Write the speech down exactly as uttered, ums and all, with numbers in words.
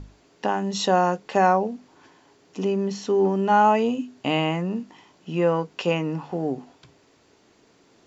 Tan Siak Kew Lim Soo Ngee and Loy Keng Foo